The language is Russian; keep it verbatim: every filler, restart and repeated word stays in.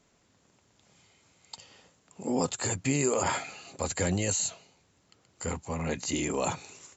водка пиво под конец корпоратива